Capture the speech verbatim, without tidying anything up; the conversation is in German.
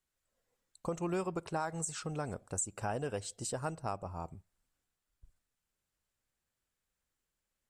Kontrolleure beklagen sich schon lange, dass sie keine rechtliche Handhabe haben.